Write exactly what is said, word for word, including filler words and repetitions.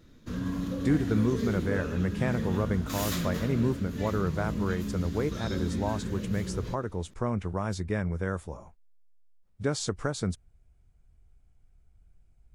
Due to the movement of air and mechanical rubbing caused by any movement, water evaporates and the weight added is lost, which makes the particles prone to rise again with airflow. Dust suppressants.